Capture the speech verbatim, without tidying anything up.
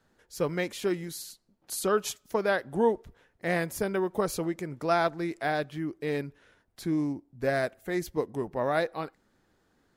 So make sure you s- search for that group and send a request so we can gladly add you in to that Facebook group. All right. On